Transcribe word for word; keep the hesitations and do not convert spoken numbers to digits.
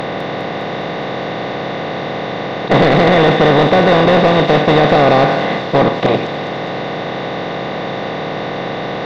Les preguntas de dónde son, entonces tú ya sabrás por qué.